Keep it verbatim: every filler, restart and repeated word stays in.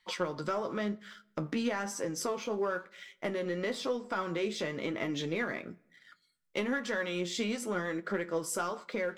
cultural development, a B S in social work, and an initial foundation in engineering. In her journey, she's learned critical self-care